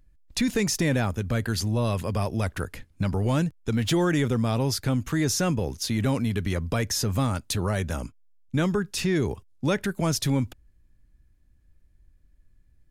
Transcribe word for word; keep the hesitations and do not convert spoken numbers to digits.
Two things stand out that bikers love about Lectric. Number one, the majority of their models come pre-assembled, so you don't need to be a bike savant to ride them. Number two, Lectric wants to imp-